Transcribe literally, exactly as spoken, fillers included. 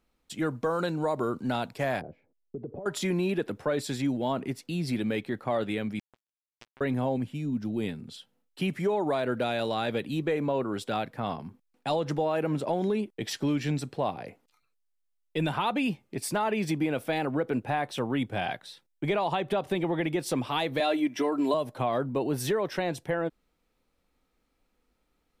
You're burning rubber, not cash. With the parts you need at the prices you want, it's easy to make your car the M V P. Bring home huge wins. Keep your ride or die alive at ebay motors dot com. Eligible items only. Exclusions apply. In the hobby, it's not easy being a fan of ripping packs or repacks. We get all hyped up thinking we're going to get some high-value Jordan Love card, but with zero transparency